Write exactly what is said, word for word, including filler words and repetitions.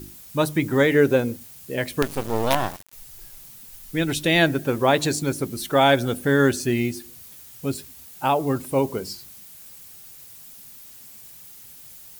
must be greater than the experts of the law. We understand that the righteousness of the scribes and the Pharisees was outward focus.